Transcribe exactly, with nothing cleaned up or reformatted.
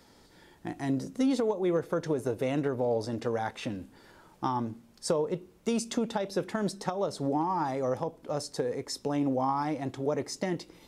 And these are what we refer to as the van der Waals interaction. Um, so it, these two types of terms tell us why, or help us to explain why and to what extent